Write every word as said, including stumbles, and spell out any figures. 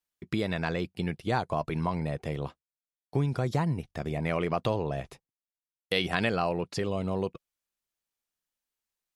pienenä leikkinyt jääkaapin magneeteilla. Kuinka jännittäviä ne olivat olleet. Ei hänellä ollut silloin ollut